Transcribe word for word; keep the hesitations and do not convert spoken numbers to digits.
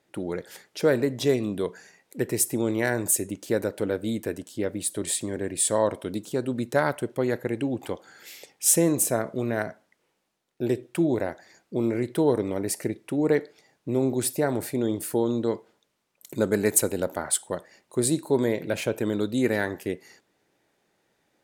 cioè leggendo le testimonianze di chi ha dato la vita, di chi ha visto il Signore risorto, di chi ha dubitato e poi ha creduto, senza una lettura, un ritorno alle scritture, non gustiamo fino in fondo la bellezza della Pasqua. Così come, lasciatemelo dire, anche